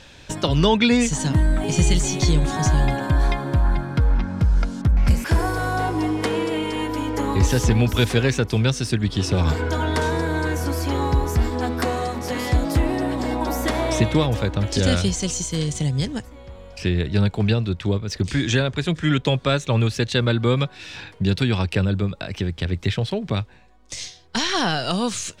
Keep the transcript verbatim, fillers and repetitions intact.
C'est en anglais. C'est ça. Et c'est celle-ci qui est en français. Et ça, c'est mon préféré, ça tombe bien, c'est celui qui sort. C'est toi en fait. Hein, qui Tout à a... fait, celle-ci c'est, c'est la mienne, ouais. Il y en a combien de toi? Parce que plus, j'ai l'impression que plus le temps passe, là on est au septième album, bientôt il n'y aura qu'un album avec, avec tes chansons ou pas? Ah, oh,